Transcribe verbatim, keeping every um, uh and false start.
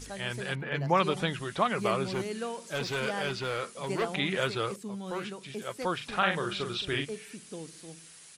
And and, and one of the things we were talking about is that as a as a, a rookie, as a, a first a first timer, so to speak,